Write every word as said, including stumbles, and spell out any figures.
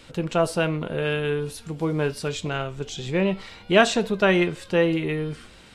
Tymczasem y, spróbujmy coś na wytrzeźwienie. Ja się tutaj w tej... Y,